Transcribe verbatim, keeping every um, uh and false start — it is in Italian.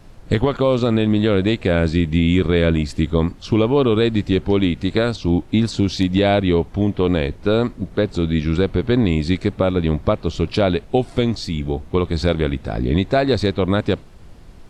e qualcosa nel migliore dei casi di irrealistico. Su lavoro, redditi e politica, su il sussidiario punto net, il pezzo di Giuseppe Pennisi che parla di un patto sociale offensivo, quello che serve all'Italia. In Italia si è tornati a